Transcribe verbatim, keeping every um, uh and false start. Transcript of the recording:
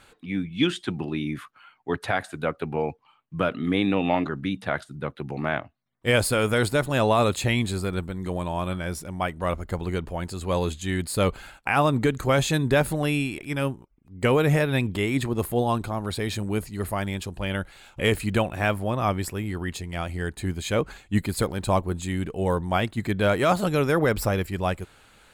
you used to believe were tax deductible, but may no longer be tax deductible now. Yeah, so there's definitely a lot of changes that have been going on, and as and Mike brought up a couple of good points as well as Jude. So, Alan, good question. Definitely, you know, go ahead and engage with a full-on conversation with your financial planner. If you don't have one, obviously, you're reaching out here to the show. You could certainly talk with Jude or Mike. You could uh, you also go to their website if you'd like.